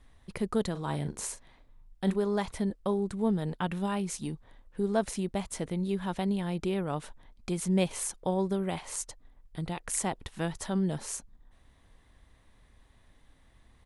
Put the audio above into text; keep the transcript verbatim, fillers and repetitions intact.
a good alliance, and will let an old woman advise you, who loves you better than you have any idea of, dismiss all the rest, and accept Vertumnus.